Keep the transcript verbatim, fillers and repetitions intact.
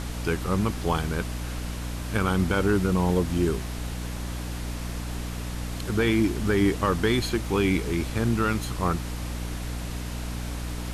on the planet, and I'm better than all of you. They, they are basically a hindrance on